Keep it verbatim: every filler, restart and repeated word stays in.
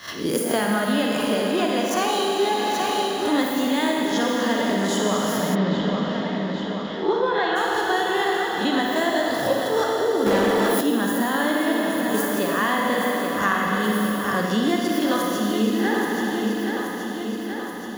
الاستعمارية الاحتلالية اللتين تمثلان جوهر المشروع الصهيوني، وهو ما يعتبر بمثابة خطوة أولى في مسار استعادة تعريف قضية فلسطين